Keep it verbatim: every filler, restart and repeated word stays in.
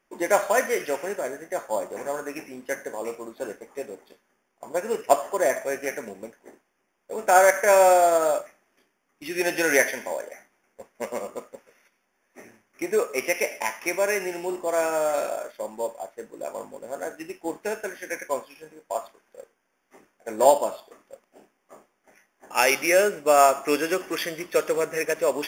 যেটা হয় যে যখনই প্রাইভেসিটা হয়, যখন আমরা দেখি তিন চারটে ভালো প্রডিউসার এফেক্টেড হচ্ছে, আমরা কিন্তু ঝপ করে এক হয়ে গিয়ে একটা মুভমেন্ট করি এবং তার একটা কিছুদিনের জন্য রিয়াকশন পাওয়া যায়। কিন্তু এটাকে একেবারে নির্মূল করা সম্ভব আছে বলে আমার মনে হয় না। যদি করতে হয় তাহলে সেটা একটা কনস্টিটিউশন থেকে পাস করতে হবে, একটা ল পাস করতে হবে। আইডিয়াস বা প্রযোজক প্রসেনজিৎ চট্টোপাধ্যায়ের কাছে অবশ্যই